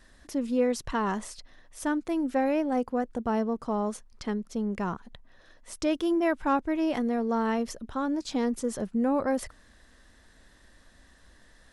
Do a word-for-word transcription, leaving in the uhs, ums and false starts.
of years past, something very like what the Bible calls tempting God, staking their property and their lives upon the chances of no earthquake.